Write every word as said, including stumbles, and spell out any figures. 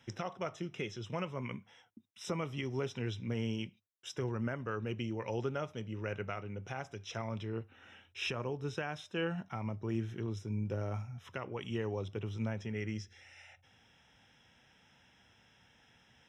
We talked about two cases. One of them, some of you listeners may still remember, maybe you were old enough, maybe you read about it in the past, the Challenger shuttle disaster. Um, I believe it was in the, I forgot what year it was, but it was in the nineteen eighties.